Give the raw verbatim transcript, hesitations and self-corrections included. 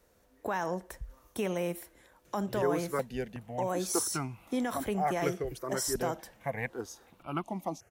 gweld gilydd, ond oedd, oes, un o'ch ffrindiau ystod. Gered is. Hulle kom van